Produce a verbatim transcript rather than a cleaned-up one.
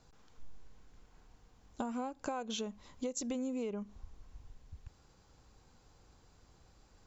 ага как же я тебе не верю